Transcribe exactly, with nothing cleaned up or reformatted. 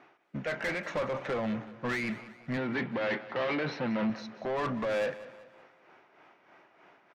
The credits for the film read: Music by Carly Simon, scored by